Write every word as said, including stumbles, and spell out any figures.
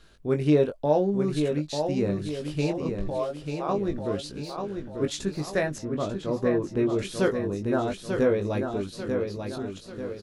When he had almost he had reached almost the end, he came upon the following verses, which took his fancy much, although they were certainly not very like those.